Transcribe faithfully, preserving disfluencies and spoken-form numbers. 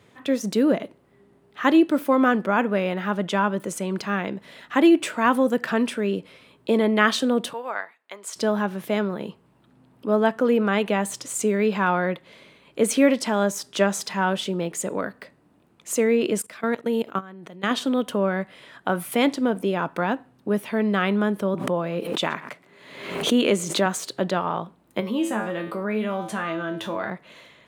actors do it? How do you perform on Broadway and have a job at the same time? How do you travel the country in a national tour and still have a family? Well, luckily, my guest, Siri Howard, is here to tell us just how she makes it work. Siri is currently on the national tour of Phantom of the Opera with her nine-month-old boy, Jack. He is just a doll, and he's having a great old time on tour.